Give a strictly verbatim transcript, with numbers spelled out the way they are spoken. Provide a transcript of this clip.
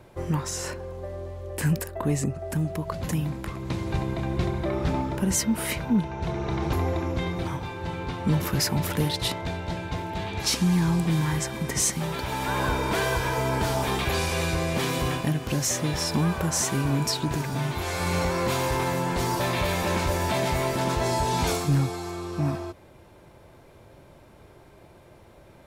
Nossa, tanta coisa em tão pouco tempo. Parece um filme. Não, não foi só um flerte. Tinha algo mais acontecendo. Era pra ser só um passeio antes de dormir. Não, não.